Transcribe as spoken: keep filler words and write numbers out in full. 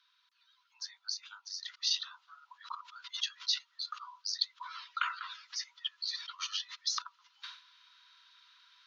inzego z'ibanze ziri gushyira mu bikorwa icyo cyemezo aho ziri kuvuga insengero zitujuje ibisabwa.